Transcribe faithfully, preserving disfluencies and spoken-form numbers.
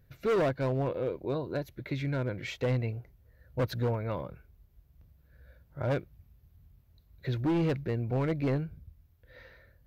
I feel like I want... Uh, well, that's because you're not understanding what's going on. Right? Because we have been born again.